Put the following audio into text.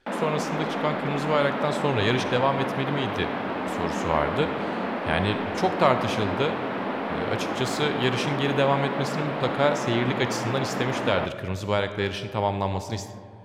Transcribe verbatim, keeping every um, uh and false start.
Sonrasında çıkan kırmızı bayraktan sonra yarış devam etmeli miydi sorusu vardı. Yani çok tartışıldı. E, açıkçası yarışın geri devam etmesini mutlaka seyirlik açısından istemişlerdir. Kırmızı bayrakla yarışın tamamlanmasını ist-